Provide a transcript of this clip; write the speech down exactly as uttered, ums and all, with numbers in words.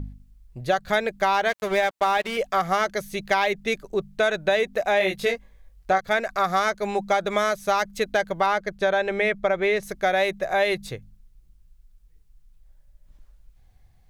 जखन कारक व्यापारी अहाँक सिकाइतिक उत्तर दैत अछि तखन अहाँक मुकदमा साक्ष्य तकबाक चरणमे प्रवेश करैत अछि।